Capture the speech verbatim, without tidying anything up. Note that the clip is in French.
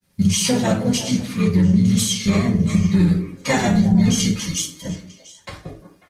Il sera constitué de miliciens puis de carabiniers cyclistes.